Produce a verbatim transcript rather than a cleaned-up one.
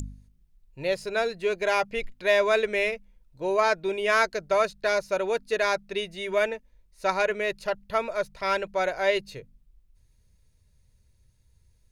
National geographic ट्रैवलमे Goa दुनियाक दस टा सर्वोच्च रात्रिजीवन शहरमे छठम स्थानपर अछि।